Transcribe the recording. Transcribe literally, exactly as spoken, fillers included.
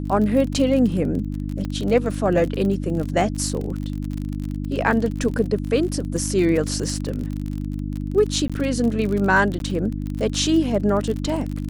On her telling him that she never followed anything of that sort, he undertook a defense of the serial system, which she presently reminded him that she had not attacked.